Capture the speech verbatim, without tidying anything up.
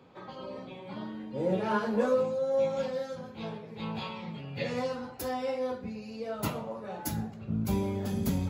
And I know everything, everything will be alright.